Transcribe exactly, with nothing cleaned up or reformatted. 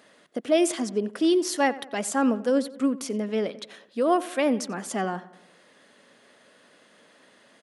The place has been clean swept by some of those brutes in the village. Your friends, Marcella.